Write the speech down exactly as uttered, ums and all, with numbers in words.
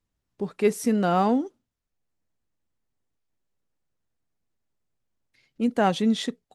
Porque senão. Então, a gente